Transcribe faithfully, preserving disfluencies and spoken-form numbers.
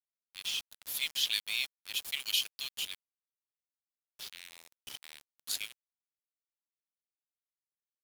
יש ענפים שלמים, יש אפילו רשתות שלמים שהולכים